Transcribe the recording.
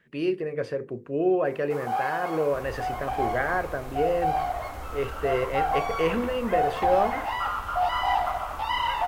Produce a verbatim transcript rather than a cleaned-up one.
tienen que hacer pupú, hay que alimentarlo, necesitan jugar también. Este, es, es una inversión